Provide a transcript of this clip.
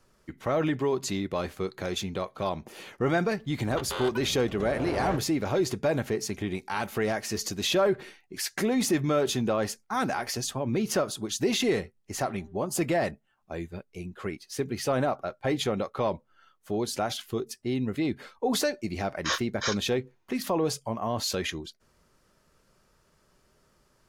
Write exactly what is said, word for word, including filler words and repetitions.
Proudly brought to you by foot coaching dot com. Remember, you can help support this show directly and receive a host of benefits, including ad-free access to the show, exclusive merchandise, and access to our meetups, which this year is happening once again over in Crete. Simply sign up at patreon dot com forward slash foot in review. Also, if you have any feedback on the show, please follow us on our socials.